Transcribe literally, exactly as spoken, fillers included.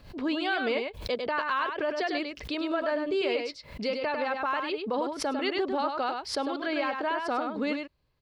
भुइयाँ में एकटा आर प्रचलित किंवदंती अछि जे एकटा व्यापारी बहुत समृद्ध भऽ कऽ समुद्र यात्रा सँ घुरि